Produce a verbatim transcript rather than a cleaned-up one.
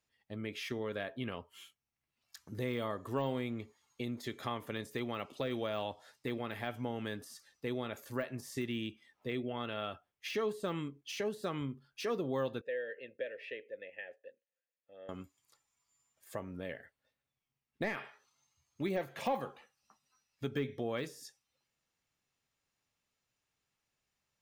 and make sure that, you know, they are growing into confidence. They want to play well. They want to have moments. They want to threaten City. They want to show some, show some, show the world that they're in better shape than they have been um, from there. Now, we have covered the big boys.